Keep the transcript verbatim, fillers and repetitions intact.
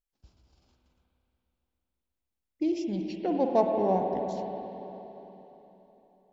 Песни, чтобы поплакать.